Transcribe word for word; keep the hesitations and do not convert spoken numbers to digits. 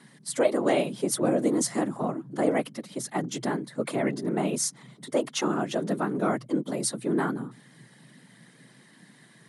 Straight away his worthiness Herhor directed his adjutant, who carried the mace, to take charge of the vanguard in place of Eunana.